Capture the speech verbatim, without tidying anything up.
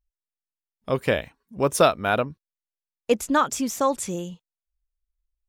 Okay, what's up, madam? It's not too salty.